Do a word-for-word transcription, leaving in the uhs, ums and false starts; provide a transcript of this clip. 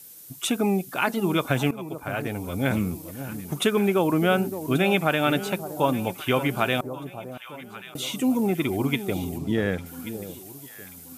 국채금리까지도 우리가 관심을 갖고 봐야 되는 거는 음. 국채금리가 오르면 은행이 발행하는 채권, 뭐 기업이 발행하는 시중금리들이 오르기 때문입니다. 예.